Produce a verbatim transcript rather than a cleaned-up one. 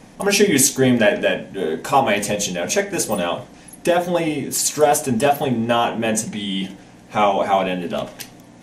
I'm going to show you a scream that, that uh, caught my attention. Now check this one out. Definitely stressed and definitely not meant to be how, how it ended up.